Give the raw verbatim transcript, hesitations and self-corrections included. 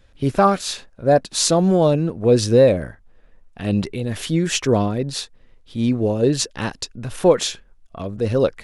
He thought that someone was there, and in a few strides he was at the foot of the hillock.